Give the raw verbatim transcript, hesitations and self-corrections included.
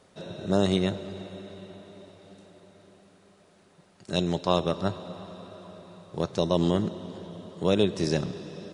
ما هي المطابقة والتضمن والالتزام؟